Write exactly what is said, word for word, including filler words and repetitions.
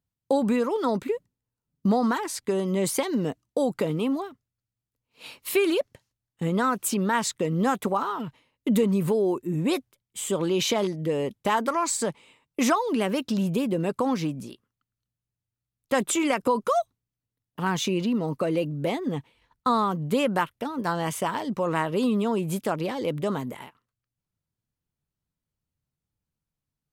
Au bureau non plus. Mon masque ne sème aucun émoi. Philippe, un anti-masque notoire, de niveau huit sur l'échelle de Tadros, jongle avec l'idée de me congédier. « T'as-tu la coco? » renchérit mon collègue Ben en débarquant dans la salle pour la réunion éditoriale hebdomadaire.